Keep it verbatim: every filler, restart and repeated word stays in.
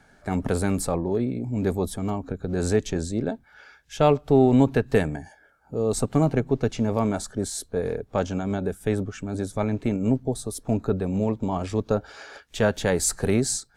în prezența lui, un devoțional, cred că de zece zile, și altul Nu te teme. Săptămâna trecută cineva mi-a scris pe pagina mea de Facebook și mi-a zis: Valentin, nu pot să spun cât de mult mă ajută ceea ce ai scris,